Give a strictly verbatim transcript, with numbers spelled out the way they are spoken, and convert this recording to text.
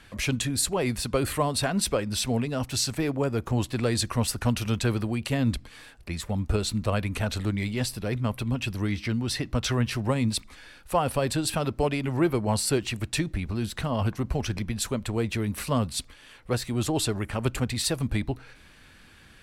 Two swathes of both France and Spain this morning after severe weather caused delays across the continent over the weekend. At least one person died in Catalonia yesterday after much of the region was hit by torrential rains. Firefighters found a body in a river while searching for two people whose car had reportedly been swept away during floods. Rescuers also recovered twenty-seven people